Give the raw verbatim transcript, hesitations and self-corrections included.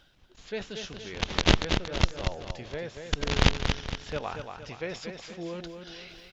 tivesse a chover, tivesse a dar sol, tivesse, sei lá, tivesse o que for,